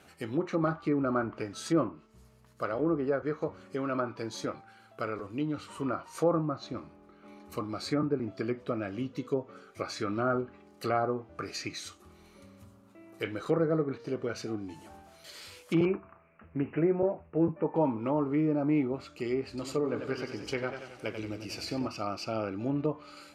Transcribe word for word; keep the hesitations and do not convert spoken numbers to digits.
Es mucho más que una mantención. Para uno que ya es viejo es una mantención. Para los niños es una formación. Formación del intelecto analítico, racional, claro, preciso. El mejor regalo que usted le puede hacer a un niño. Y miclimo punto com, no olviden amigos, que es no solo la empresa que entrega la climatización más avanzada del mundo,